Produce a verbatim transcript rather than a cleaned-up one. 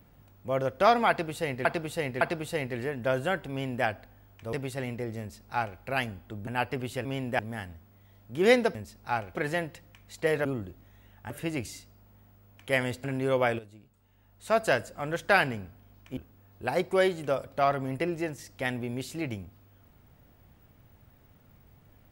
But the term artificial intelligence, artificial, artificial intelligence does not mean that the artificial intelligence are trying to be an artificial mean that man. Given the are present state of field and physics, chemistry and neurobiology, such as understanding it. Likewise, the term intelligence can be misleading